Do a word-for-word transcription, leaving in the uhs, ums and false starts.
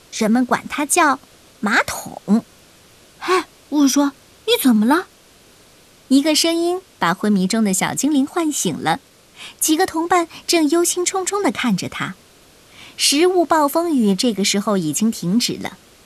人们管它叫马桶。嘿，我说，你怎么了？一个声音把昏迷中的小精灵唤醒了，几个同伴正忧心忡忡地看着他。食物暴风雨这个时候已经停止了，